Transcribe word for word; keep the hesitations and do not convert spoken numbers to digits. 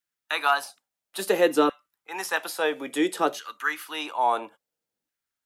Hey guys, just a heads up, in this episode we do touch briefly on